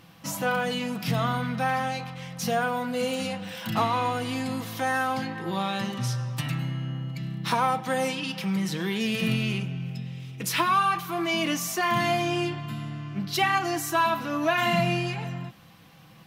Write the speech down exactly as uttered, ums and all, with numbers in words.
Thought you come back, tell me all you found was heartbreak and misery. It's hard for me to say, I'm jealous of the way